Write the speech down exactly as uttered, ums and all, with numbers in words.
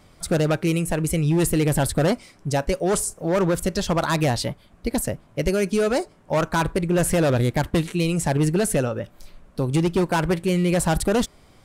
করে বা cleaning service in USA লিখে সার্চ করে যাতে ওর ওর ওয়েবসাইটটা সবার আগে আসে, ঠিক আছে। এতে করে কী হবে, ওর কার্পেটগুলো সেল হবে আর কি, কার্পেট ক্লিনিং সার্ভিসগুলো সেল হবে। তো যদি কেউ কার্পেট ক্লিনিং লিখে সার্চ করে